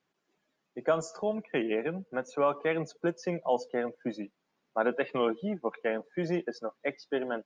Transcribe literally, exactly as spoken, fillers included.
Je kan stroom creëren met zowel kernsplitsing als kernfusie, maar de technologie voor kernfusie is nog experimenteel.